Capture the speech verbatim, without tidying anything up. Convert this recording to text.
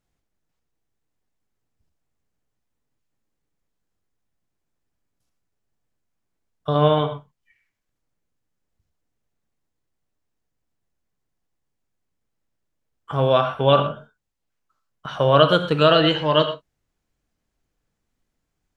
اه. هو حوار حوارات التجارة دي حوارات